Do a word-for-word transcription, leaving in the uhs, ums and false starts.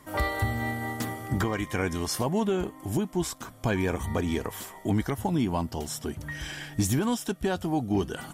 Говорит Радио Свобода, выпуск «Поверх барьеров». У микрофона Иван Толстой. С девяносто пятого года